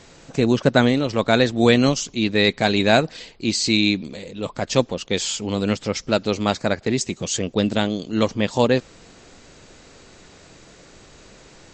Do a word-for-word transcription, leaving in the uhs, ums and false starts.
que busca también los locales buenos y de calidad, y si eh, los cachopos, que es uno de nuestros platos más característicos, se encuentran los mejores,